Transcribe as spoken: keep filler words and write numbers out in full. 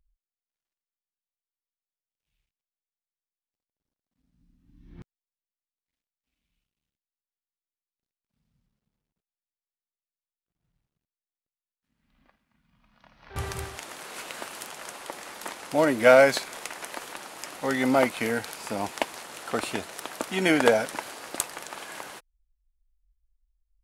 Morning, guys. Oregon Mike here. So, of course, you you knew that.